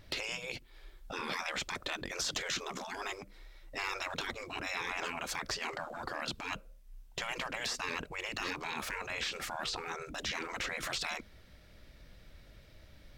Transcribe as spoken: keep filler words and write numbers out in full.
T, a highly respected institution of learning, and they were talking about A I and how it affects younger workers, but to introduce that, we need to have a foundation first, and then the geometry for, say,